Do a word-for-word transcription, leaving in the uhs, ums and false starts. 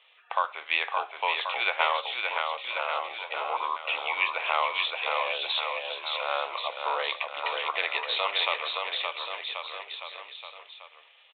park the vehicle park the close vehicle to the house, to the house, to the house, um, in order to use the house, use the house as, as um, a break. We're going to get some, some, some, some, some, some, some, some, some, some, some.